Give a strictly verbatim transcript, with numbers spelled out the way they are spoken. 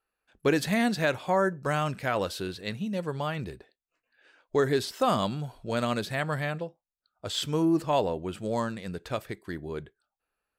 But his hands had hard brown calluses, and he never minded. Where his thumb went on his hammer handle, a smooth hollow was worn in the tough hickory wood.